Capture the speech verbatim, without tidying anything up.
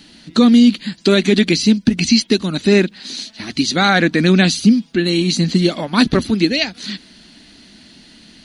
cómic, todo aquello que siempre quisiste conocer, atisbar o tener una simple y sencilla o más profunda idea.